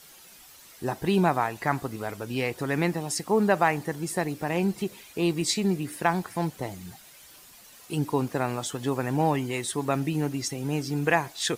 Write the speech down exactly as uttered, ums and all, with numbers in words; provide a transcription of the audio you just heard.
La prima va al campo di Barbabietole, mentre la seconda va a intervistare i parenti e i vicini di Frank Fontaine. Incontrano la sua giovane moglie e il suo bambino di sei mesi in braccio